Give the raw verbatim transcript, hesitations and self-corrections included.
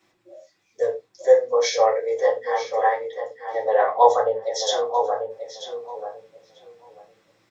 The film was shot with an hand-drawn camera, often in extreme, often in extreme, often in extreme.